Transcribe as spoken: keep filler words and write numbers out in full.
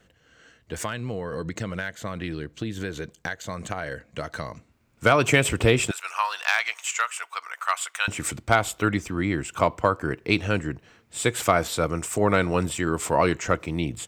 To find more or become an Axon dealer, please visit axon tire dot com. Valley Transportation has been hauling ag and construction equipment across the country for the past thirty-three years. Call Parker at eight hundred, six five seven, four nine one zero for all your trucking needs.